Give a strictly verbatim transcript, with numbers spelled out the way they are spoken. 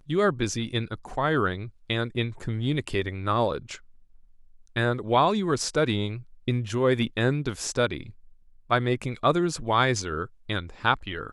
You are busy in acquiring and in communicating knowledge. And while you are studying, enjoy the end of study by making others wiser and happier.